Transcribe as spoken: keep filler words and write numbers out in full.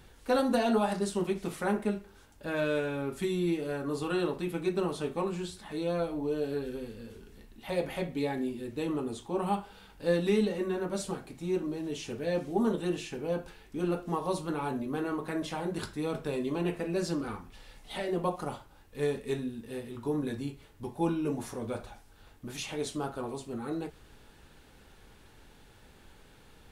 الكلام ده قاله واحد اسمه فيكتور فرانكل في نظريه لطيفه جدا، هو سايكولوجيست الحقيقه، والحقيقه بحب يعني دايما اذكرها. ليه؟ لان انا بسمع كتير من الشباب ومن غير الشباب يقول لك ما غصب عني، ما انا ما كانش عندي اختيار تاني، ما انا كان لازم اعمل. الحقيقه انا بكره الجمله دي بكل مفرداتها. مفيش حاجه اسمها كان غصب عنك.